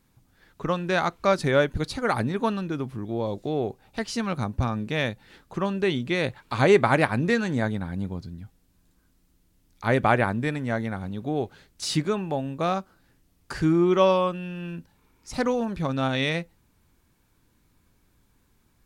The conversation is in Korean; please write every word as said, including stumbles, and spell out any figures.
그런데 아까 제이와이피가 책을 안 읽었는데도 불구하고 핵심을 간파한 게 그런데 이게 아예 말이 안 되는 이야기는 아니거든요. 아예 말이 안 되는 이야기는 아니고 지금 뭔가 그런 새로운 변화에